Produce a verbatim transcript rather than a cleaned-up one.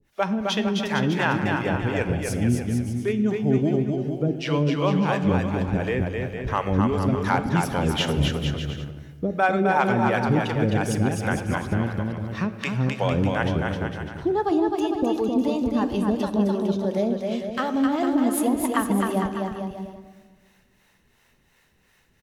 و همچنین تامین اهمیت‌های رسمی بین حقوق و جایگاه ادیان مختلف تمایز و تبعیض قائل شده و برای اقلیت‌هایی که به کسی نشناختند حقی هم قائل نشدند. اونا باید دید با وجود این تبعیضات خانواده شده عملاً وضعیت اقلیت